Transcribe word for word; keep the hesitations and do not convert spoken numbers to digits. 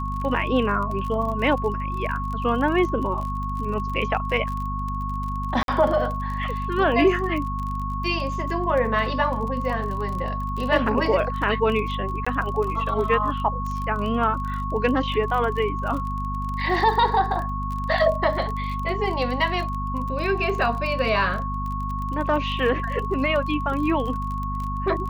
不满意吗？我们说没有不满意啊。他说那为什么你们不给小费啊？是不是很厉害？对，是中国人吗？一般我们会这样子问的，一般不会。韩国韩国女生，一个韩国女生，哦、我觉得她好强啊！我跟她学到了这一招。但是你们那边不用给小费的呀？那倒是，没有地方用。